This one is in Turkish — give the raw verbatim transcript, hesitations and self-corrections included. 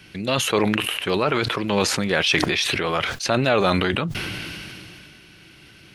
Bundan sorumlu tutuyorlar ve turnuvasını gerçekleştiriyorlar. Sen nereden duydun?